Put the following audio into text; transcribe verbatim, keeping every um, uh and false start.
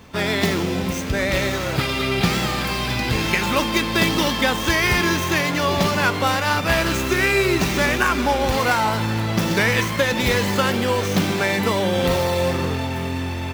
De usted, ¿qué es lo que tengo que hacer, señora, para ver si se enamora de este diez años menor?